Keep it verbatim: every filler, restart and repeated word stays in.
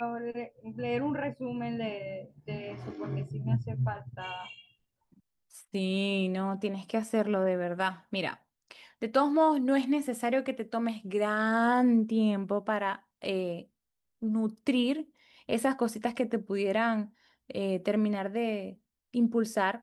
leer un resumen de, de eso, porque sí me hace falta. Sí, no, tienes que hacerlo de verdad. Mira, de todos modos, no es necesario que te tomes gran tiempo para eh, nutrir esas cositas que te pudieran eh, terminar de impulsar